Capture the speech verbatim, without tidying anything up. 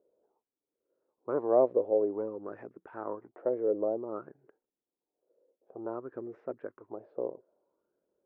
Whatever of the holy realm I had the power to treasure in my mind, shall now become the subject of my soul.